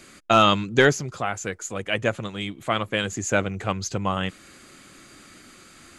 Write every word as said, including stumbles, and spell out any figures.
Um, there are some classics. Like I definitely Final Fantasy seven comes to mind.